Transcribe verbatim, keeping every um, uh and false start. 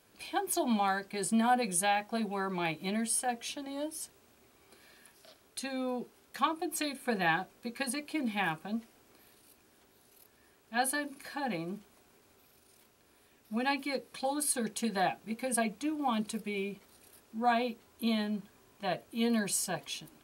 pencil mark is not exactly where my intersection is. To compensate for that, because it can happen, as I'm cutting, when I get closer to that, because I do want to be right in that intersection.